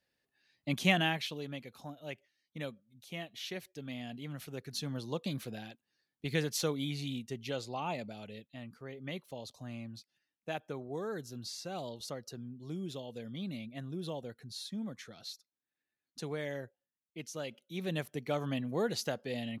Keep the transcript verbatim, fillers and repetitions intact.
and can't actually make a cl- like, you know, can't shift demand even for the consumers looking for that, because it's so easy to just lie about it and create, make false claims, that the words themselves start to lose all their meaning and lose all their consumer trust, to where it's like, even if the government were to step in and